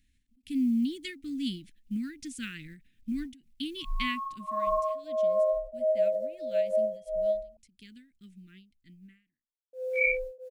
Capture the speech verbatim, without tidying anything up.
can neither believe, nor desire, nor do any act of our intelligence without realizing this welding together of mind and matter.